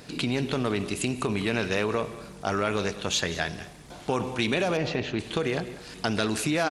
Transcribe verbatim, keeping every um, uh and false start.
quinientos noventa y cinco millones de euros a lo largo de estos seis años. Por primera vez en su historia, Andalucía